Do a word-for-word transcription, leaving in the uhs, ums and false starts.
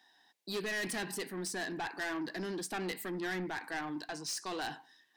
you're going to interpret it from a certain background and understand it from your own background as a scholar.